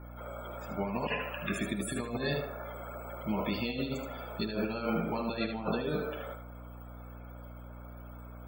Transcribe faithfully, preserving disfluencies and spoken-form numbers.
why not? If you can fit on there, it might be handy. You never know, one day you might need it.